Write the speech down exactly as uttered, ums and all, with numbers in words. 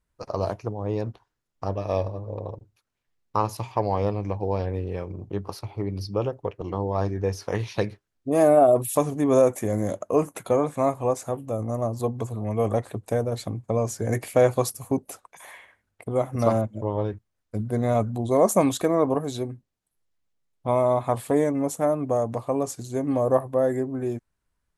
على أكل معين، على على صحة معينة، اللي هو يعني يبقى صحي بالنسبة لك، ولا اللي هو عادي دايس في أي حاجة؟ يعني أنا الفترة دي بدأت، يعني قلت قررت إن أنا خلاص هبدأ إن أنا أظبط الموضوع الأكل بتاعي ده، عشان خلاص يعني كفاية فاست فود كده. صح، إحنا برافو عليك. الدنيا هتبوظ. أنا أصلا المشكلة إن أنا بروح الجيم، اه حرفيا مثلا ب- بخلص الجيم اروح بقى اجيب لي